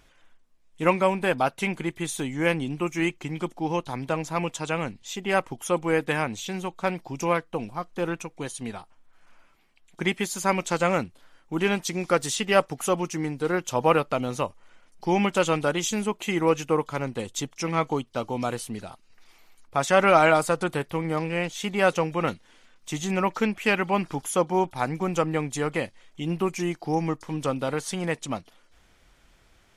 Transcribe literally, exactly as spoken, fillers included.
이런 가운데 마틴 그리피스 유엔 인도주의 긴급구호 담당 사무차장은 시리아 북서부에 대한 신속한 구조활동 확대를 촉구했습니다. 그리피스 사무차장은 우리는 지금까지 시리아 북서부 주민들을 저버렸다면서 구호물자 전달이 신속히 이루어지도록 하는데 집중하고 있다고 말했습니다. 바샤르 알 아사드 대통령의 시리아 정부는 지진으로 큰 피해를 본 북서부 반군 점령 지역에 인도주의 구호물품 전달을 승인했지만